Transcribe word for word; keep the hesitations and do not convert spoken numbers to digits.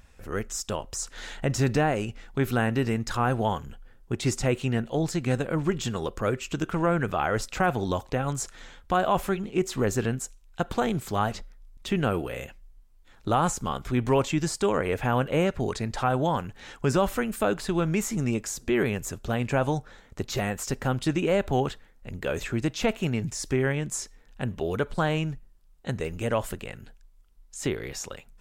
it stops. And today we've landed in Taiwan, which is taking an altogether original approach to the coronavirus travel lockdowns by offering its residents a plane flight to nowhere. Last month we brought you the story of how an airport in Taiwan was offering folks who were missing the experience of plane travel the chance to come to the airport and go through the check-in experience and board a plane and then get off again. Seriously.